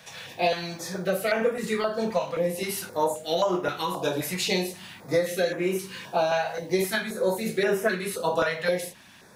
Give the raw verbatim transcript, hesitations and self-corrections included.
And the front office department comprises of all the of the receptions, guest service, uh, guest service office, bell service operators,